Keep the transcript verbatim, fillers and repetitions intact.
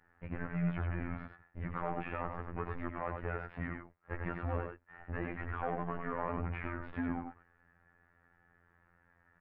Negative user news. You call the shots of what's in your podcast queue. And guess what? Now you can call them on your auto insurance too.